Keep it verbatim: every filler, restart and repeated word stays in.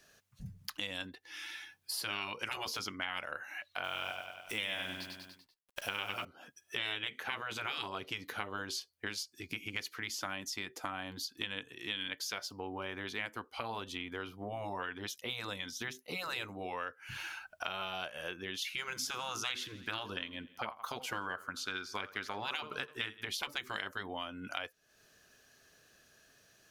And so it almost doesn't matter. Uh, and um, and it covers it all. Like he covers, there's he gets pretty sciencey at times in a, in an accessible way. There's anthropology, there's war, there's aliens, there's alien war, uh, there's human civilization building and pop culture references. Like there's a little bit, it, there's something for everyone. I